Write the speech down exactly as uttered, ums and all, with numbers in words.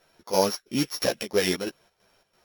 because each static variable